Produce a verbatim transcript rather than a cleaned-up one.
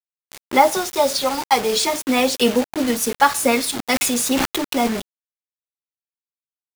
L'association a des chasse-neige et beaucoup de ses parcelles sont accessibles toute l'année.